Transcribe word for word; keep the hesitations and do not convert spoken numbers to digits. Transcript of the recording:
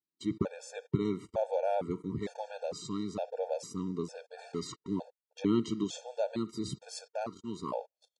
que parecer prévio favorável com recomendações à aprovação das referidas contas, diante dos fundamentos explicitados nos autos.